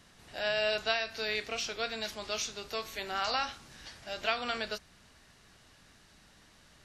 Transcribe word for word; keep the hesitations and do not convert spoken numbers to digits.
Da, eto i prošle godine smo došli do tog finala. Drago nam je da